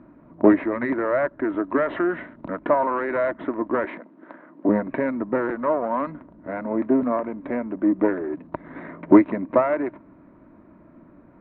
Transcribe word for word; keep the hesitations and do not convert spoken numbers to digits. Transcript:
We shall neither act as aggressors nor tolerate acts of aggression. We intend to bury no one, and we do not intend to be buried. We can fight if